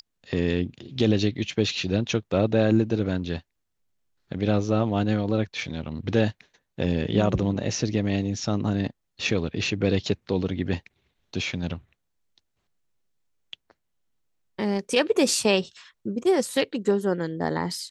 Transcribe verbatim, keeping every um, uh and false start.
e, gelecek üç beş kişiden çok daha değerlidir bence. Biraz daha manevi olarak düşünüyorum. Bir de e, Hı hı. yardımını esirgemeyen insan hani şey olur, işi bereketli olur gibi düşünürüm. Evet ya bir de şey bir de sürekli göz önündeler.